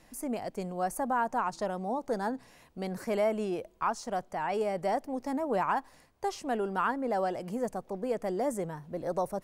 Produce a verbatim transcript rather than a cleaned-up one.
خمسمائة وسبعة عشر مواطنا من خلال عشرة عيادات متنوعة تشمل المعامل والأجهزة الطبية اللازمة، بالإضافة